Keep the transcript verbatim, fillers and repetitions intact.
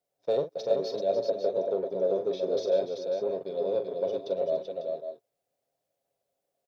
Fet està dissenyada sense que el teu ordinador deixi de ser un ordinador de propòsit general.